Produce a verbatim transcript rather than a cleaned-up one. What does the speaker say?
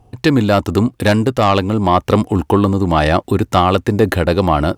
അറ്റമില്ലാത്തതും രണ്ട് താളങ്ങൾ മാത്രം ഉൾക്കൊള്ളുന്നതുമായ ഒരു താളത്തിന്റെ ഘടകമാണ്